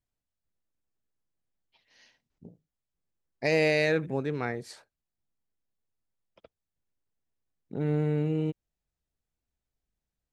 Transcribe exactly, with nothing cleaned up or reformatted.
É bom demais. Hum,